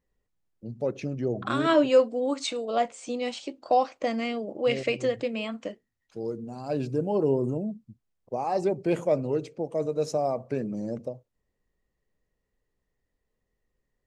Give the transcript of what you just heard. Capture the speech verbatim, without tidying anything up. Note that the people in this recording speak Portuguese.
Um potinho de Ah, o iogurte. iogurte, o laticínio, acho que corta, né, o, o efeito da pimenta. Foi, mas demorou, viu? Quase eu perco a noite por causa dessa pimenta.